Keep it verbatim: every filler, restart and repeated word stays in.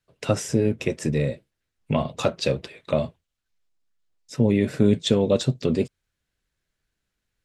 多数決で、まあ、勝っちゃうというか、そういう風潮がちょっとでき